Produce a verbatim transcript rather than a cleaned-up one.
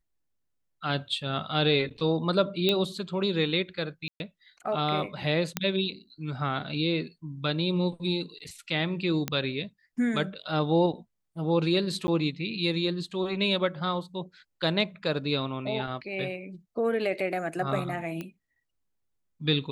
अच्छा, अरे तो मतलब ये उससे थोड़ी रिलेट करती है। ओके। आ, है इसमें भी। हाँ, ये बनी मूवी स्कैम के ऊपर ही है। हम्म। बट वो वो रियल स्टोरी थी, ये रियल स्टोरी नहीं है, बट हाँ उसको कनेक्ट कर दिया उन्होंने यहाँ ओके। पे। को रिलेटेड है मतलब हाँ कहीं ना हाँ, कहीं। बिल्कुल